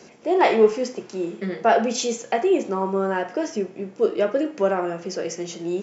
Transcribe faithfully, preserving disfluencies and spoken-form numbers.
then like it will feel sticky but which is I think is normal lah because you you put you are putting product on your face what essentially